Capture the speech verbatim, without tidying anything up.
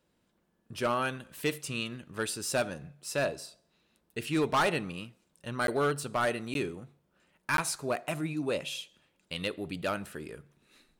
John fifteen, verses seven says, "If you abide in me, and my words abide in you, ask whatever you wish, and it will be done for you."